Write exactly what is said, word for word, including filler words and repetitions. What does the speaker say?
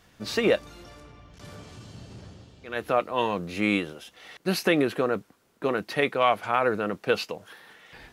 and see it. And I thought, oh, Jesus, this thing is going to going to take off hotter than a pistol.